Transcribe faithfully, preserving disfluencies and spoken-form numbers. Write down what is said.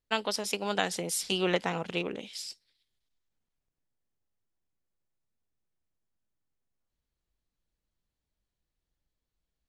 Una cosa así como tan sensible, tan horribles.